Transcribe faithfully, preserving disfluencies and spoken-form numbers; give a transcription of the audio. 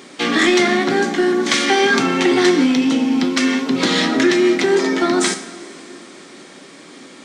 Rien ne peut me faire planer plus que de penser.